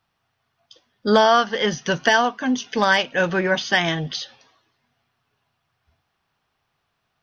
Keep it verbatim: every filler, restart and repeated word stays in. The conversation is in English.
Love is the falcon's flight over your sands.